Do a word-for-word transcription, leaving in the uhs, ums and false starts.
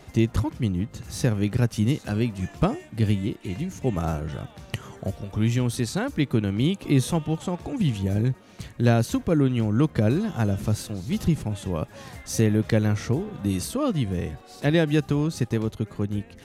Tes trente minutes servez gratinées avec du pain grillé et du fromage. En conclusion, c'est simple, économique et cent pour cent convivial. La soupe à l'oignon locale à la façon Vitry-François, c'est le câlin chaud des soirs d'hiver. Allez, à bientôt, c'était votre chronique